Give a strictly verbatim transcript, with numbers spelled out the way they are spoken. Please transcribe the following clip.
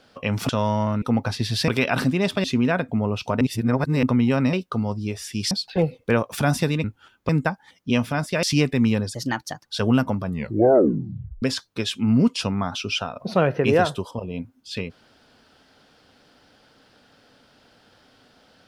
En son como casi sesenta. Porque Argentina y España es similar, como los cuarenta y cinco millones, hay como dieciséis. Sí. Pero Francia tiene cuenta y en Francia hay siete millones de Snapchat, según la compañía. Wow. Ves que es mucho más usado. Es una bestialidad. Y dices tú, jolín, sí.